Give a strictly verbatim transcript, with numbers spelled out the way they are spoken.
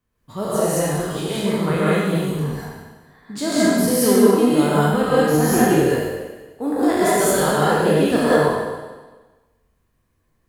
بہت سے زیادہ کوشش مطمئن نہیں ہوتا جب مجھ سے لوگوں کی نگاہوں پر برسا گر کر ان کا استقبال کرنے کی توقع